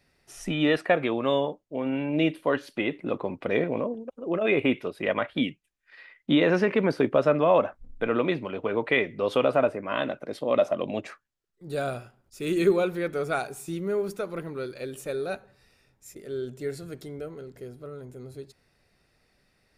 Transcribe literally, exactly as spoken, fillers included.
Sí descargué uno, un Need for Speed, lo compré, uno, uno viejito, se llama Heat. Y ese es el que me estoy pasando ahora. Pero lo mismo, le juego que dos horas a la semana, tres horas a lo mucho. Ya, sí, yo igual, fíjate, o sea, sí me gusta, por ejemplo, el, el Zelda, sí, el Tears of the Kingdom, el que es para la Nintendo Switch.